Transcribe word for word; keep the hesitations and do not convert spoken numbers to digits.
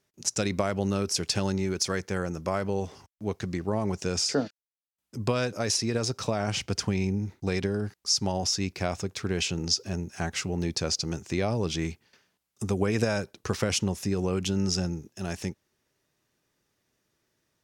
study Bible notes are telling you it's right there in the Bible. What could be wrong with this? Sure. But I see it as a clash between later small c Catholic traditions and actual New Testament theology. The way that professional theologians and, and I think